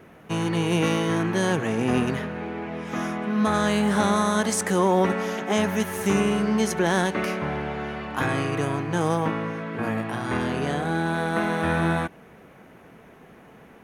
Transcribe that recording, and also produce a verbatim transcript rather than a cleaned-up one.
In the rain, my heart is cold, everything is black. I don't know where I am.